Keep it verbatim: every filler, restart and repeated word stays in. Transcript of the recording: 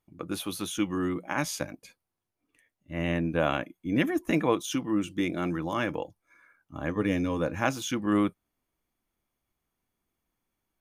but this was the Subaru Ascent. And uh, you never think about Subarus being unreliable. Uh, everybody I know that has a Subaru